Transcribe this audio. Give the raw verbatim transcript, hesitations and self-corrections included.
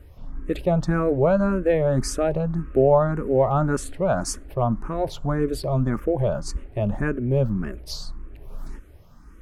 It can tell whether they are excited, bored, or under stress from pulse waves on their foreheads and head movements.